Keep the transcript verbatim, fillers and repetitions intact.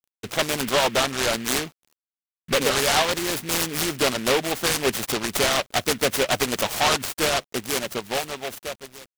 to come in and draw a boundary on you. But the reality is, man, you've done a noble thing, which is to reach out. I think that's a, I think it's a hard step. Again, it's a vulnerable step again.